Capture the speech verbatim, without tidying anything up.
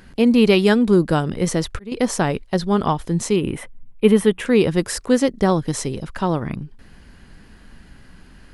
Indeed, a young blue gum is as pretty a sight as one often sees. It is a tree of exquisite delicacy of coloring.